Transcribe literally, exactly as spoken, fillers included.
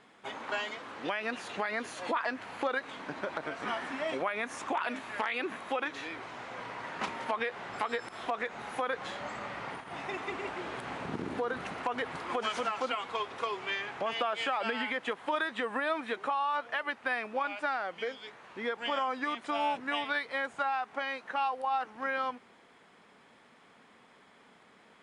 Wanging, swinging, squatting, footed. Wanging, squatting, fanging, footage. Fuck it, fuck it, fuck it, footage. Footage, fuck it, footage, footage, footage. One-stop shop, coast to coast, man. One-stop shop, then you get your footage, your rims, your cars, everything, one time, bitch. You get put on YouTube, music, inside paint, car wash, rim.